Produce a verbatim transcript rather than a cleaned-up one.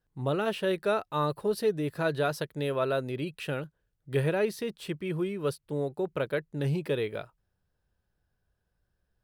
मलाशय का आँखों से देखा जा सकने वाला निरीक्षण गहराई से छिपी हुई वस्तुओं को प्रकट नहीं करेगा।